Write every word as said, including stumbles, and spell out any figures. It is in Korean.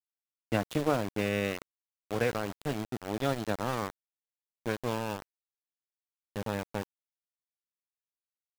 야, 친구야, 이게 올해가 이천이십오 년이잖아. 그래서 내가 약간